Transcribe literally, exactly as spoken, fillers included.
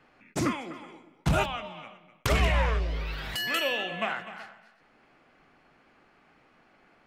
two, one, go! Little Mac.